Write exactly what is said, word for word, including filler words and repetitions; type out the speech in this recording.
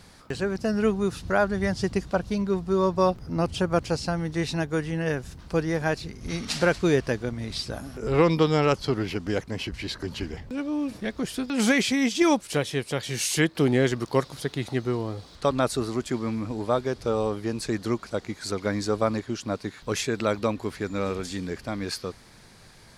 Żeby ten ruch był sprawny, więcej tych parkingów było, bo no, trzeba czasami gdzieś na godzinę podjechać i brakuje tego miejsca. Rondo na Racury, żeby jak najszybciej skończyli. Żeby jakoś to lżej się jeździło w czasie, w czasie szczytu, nie? Żeby korków takich nie było. To, na co zwróciłbym uwagę, to więcej dróg takich zorganizowanych już na tych osiedlach domków jednorodzinnych. Tam jest to